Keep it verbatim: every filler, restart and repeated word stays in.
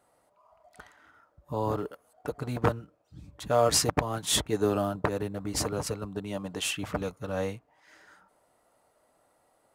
और तकरीबन चार से पाँच के दौरान प्यारे नबी सल्लल्लाहु अलैहि वसल्लम दुनिया में तशरीफ़ लेकर आए।